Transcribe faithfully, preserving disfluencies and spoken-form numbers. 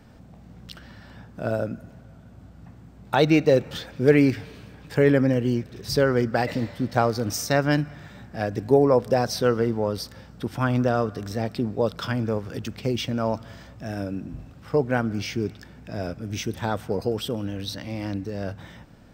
Um, I did a very preliminary survey back in two thousand seven. Uh, the goal of that survey was to find out exactly what kind of educational um, program we should, uh, we should have for horse owners. And uh,